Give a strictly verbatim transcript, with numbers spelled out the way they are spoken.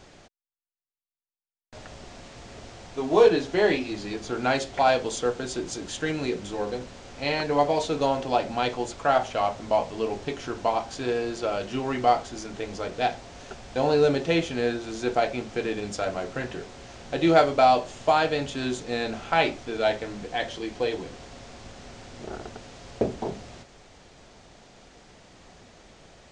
The wood is very easy. It's a nice pliable surface. It's extremely absorbent. And I've also gone to like Michael's Craft Shop and bought the little picture boxes, uh, jewelry boxes, and things like that. The only limitation is, is if I can fit it inside my printer. I do have about five inches in height that I can actually play with.